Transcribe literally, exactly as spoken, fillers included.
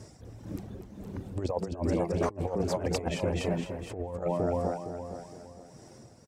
resulted in the approval of this medication for